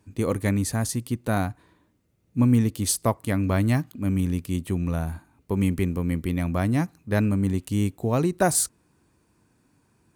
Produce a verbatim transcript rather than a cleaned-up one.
di organisasi kita memiliki stok yang banyak, memiliki jumlah pemimpin-pemimpin yang banyak, dan memiliki kualitas